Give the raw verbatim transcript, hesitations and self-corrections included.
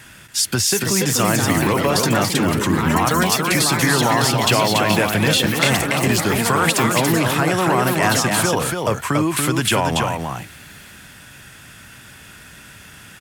Specifically designed to be robust enough to improve moderate to severe loss of jawline definition, and it is their first and only hyaluronic acid filler approved for the jawline.